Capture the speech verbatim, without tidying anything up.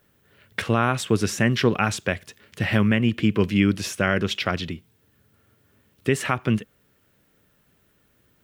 Class was a central aspect to how many people viewed the Stardust tragedy. This happened